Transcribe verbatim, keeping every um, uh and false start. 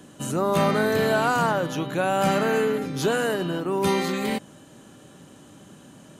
zone a giocare generosi.